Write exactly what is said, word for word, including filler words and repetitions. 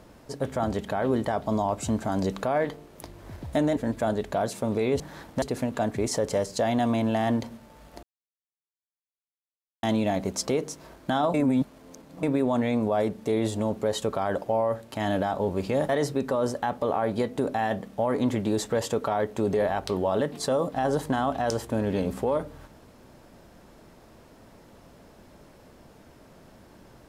a transit card. We'll tap on the option transit card, and then different transit cards from various different countries such as China mainland and United States. Now you may be wondering why there is no Presto card or Canada over here. That is because Apple are yet to add or introduce Presto card to their Apple Wallet. So as of now, as of twenty twenty-four,